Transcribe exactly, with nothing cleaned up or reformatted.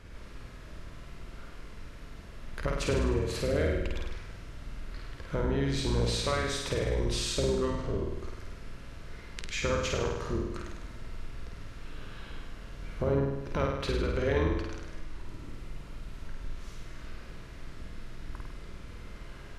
Continuous thread. I'm using a size ten single hook, short channel hook. Wind up to the bend.